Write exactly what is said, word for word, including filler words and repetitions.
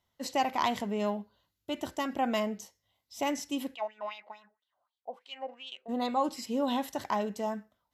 een sterke eigen wil, pittig temperament, sensitieve kinderen of kinderen die hun emoties heel heftig uiten